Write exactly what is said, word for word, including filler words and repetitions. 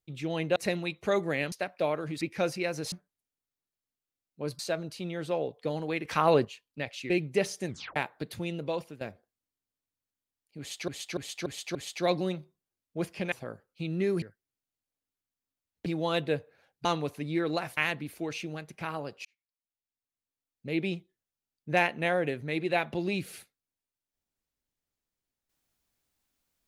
He joined a ten-week program, stepdaughter, who's because he has a was seventeen years old, going away to college next year. Big distance gap between the both of them. He was str- str- str- str- struggling with connect her. He knew her. He wanted to um, with the year left had before she went to college. Maybe that narrative, maybe that belief